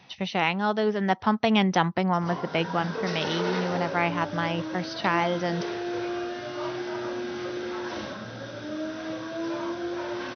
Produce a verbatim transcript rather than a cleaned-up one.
for sharing all those. And the pumping and dumping one was the big one for me, you know, whenever I had my first child. And